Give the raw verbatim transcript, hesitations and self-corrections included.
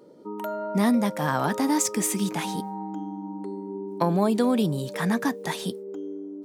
なんだか慌ただしく過ぎた日、思い通りにいかなかった日、